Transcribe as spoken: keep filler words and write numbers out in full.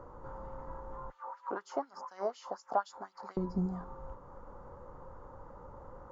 включи настоящее страшное телевидение